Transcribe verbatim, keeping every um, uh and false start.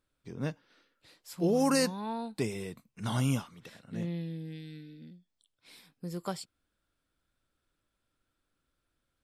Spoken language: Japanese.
けどね。俺ってなんやみたいなね。うーん。難しい。